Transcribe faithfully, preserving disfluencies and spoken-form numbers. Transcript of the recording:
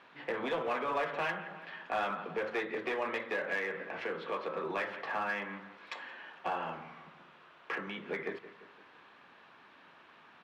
And we don't want to go lifetime, um, but if they if they want to make their, I forget what's called, a lifetime, um, premiere, like it's,